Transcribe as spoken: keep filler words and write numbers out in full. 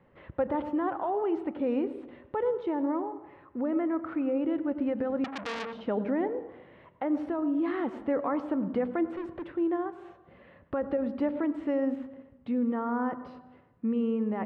But that's not always the case. But in general, women are created with the ability to bear children. And so, yes, there are some differences between us, but those differences do not mean that